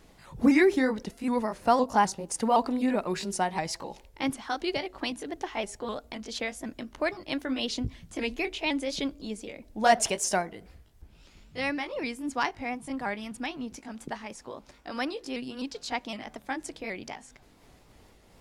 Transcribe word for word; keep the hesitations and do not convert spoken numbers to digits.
We are here with a few of our fellow classmates to welcome you to Oceanside High School. And to help you get acquainted with the high school and to share some important information to make your transition easier. Let's get started. There are many reasons why parents and guardians might need to come to the high school, and when you do, you need to check in at the front security desk.